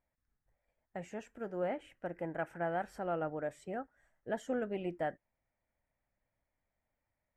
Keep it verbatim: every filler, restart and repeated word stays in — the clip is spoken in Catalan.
Això es produeix perquè en refredar-se l'elaboració, la solubilitat